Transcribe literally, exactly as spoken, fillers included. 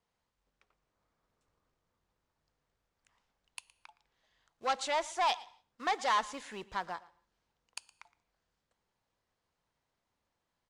Wɔkyerɛ sɛ magya ase firi paga.